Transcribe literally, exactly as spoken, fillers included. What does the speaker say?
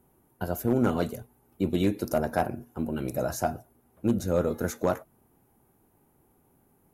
Agafeu una olla i bulliu tota la carn amb una mica de sal, mitja hora o tres quarts.